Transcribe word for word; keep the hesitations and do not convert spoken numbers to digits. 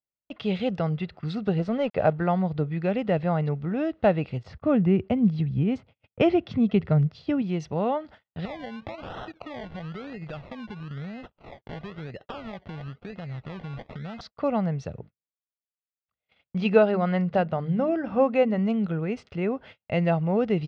Kere d'an dud gouzout brezhoneg a blammor d'o bugale da vezañ en o bleud pa vegret skolde en diouiez evek kinniket gant diouiez born ren en tañ super handeek da c'hempedouneur a vegret avat o zupe gant ar rez en skol an emzao. Digor eo an enta d'an nol hogen en engloest leo en ur mod evit